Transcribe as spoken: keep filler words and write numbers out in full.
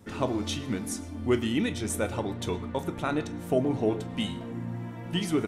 Hubble achievements were the images that Hubble took of the planet Fomalhaut b. These were the